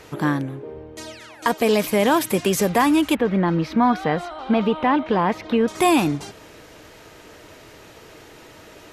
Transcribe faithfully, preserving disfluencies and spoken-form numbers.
οργάνων. Απελευθερώστε τη ζωντάνια και το δυναμισμό σας με Vital Plus κιου δέκα.